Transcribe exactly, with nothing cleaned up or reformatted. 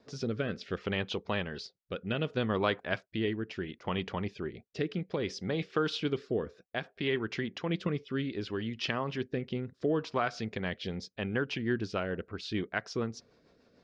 and events for financial planners, but none of them are like F P A Retreat twenty twenty-three. Taking place May first through the fourth, F P A Retreat twenty twenty-three is where you challenge your thinking, forge lasting connections, and nurture your desire to pursue excellence